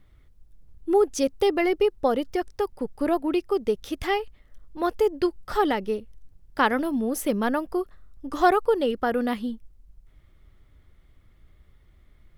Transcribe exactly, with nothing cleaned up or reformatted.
ମୁଁ ଯେତେବେଳେ ବି ପରିତ୍ୟକ୍ତ କୁକୁରଗୁଡ଼ିକୁ ଦେଖିଥାଏ, ମୋତେ ଦୁଃଖ ଲାଗେ କାରଣ ମୁଁ ସେମାନଙ୍କୁ ଘରକୁ ନେଇପାରୁନାହିଁ।